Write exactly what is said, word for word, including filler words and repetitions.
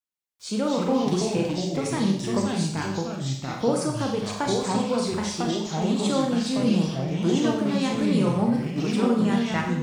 城を包囲して土佐に帰国した高祖壁近し太保しかしてんしょうにじゅうねん文禄の役に赴く途上にあった